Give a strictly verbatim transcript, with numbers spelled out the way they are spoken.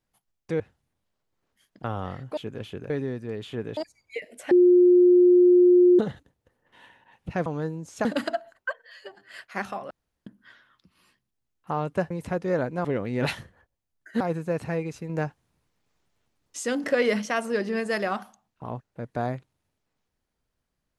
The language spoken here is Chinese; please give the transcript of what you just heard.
对啊，是的，是的，对对对，是的，是也才太我们下还好了。好的，你猜对了，那不容易了，下一次再猜一个新的。行，可以，下次有机会再聊。好，拜拜。